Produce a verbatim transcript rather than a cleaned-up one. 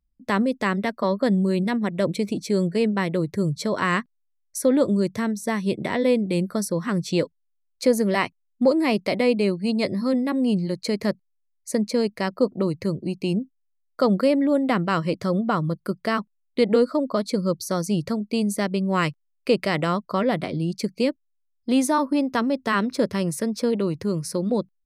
tám mươi tám đã có gần mười năm hoạt động trên thị trường game bài đổi thưởng châu Á. Số lượng người tham gia hiện đã lên đến con số hàng triệu. Chưa dừng lại, mỗi ngày tại đây đều ghi nhận hơn năm nghìn lượt chơi thật. Sân chơi cá cược đổi thưởng uy tín. Cổng game luôn đảm bảo hệ thống bảo mật cực cao, tuyệt đối không có trường hợp rò rỉ thông tin ra bên ngoài, kể cả đó có là đại lý trực tiếp. Lý do Win tám mươi tám trở thành sân chơi đổi thưởng số một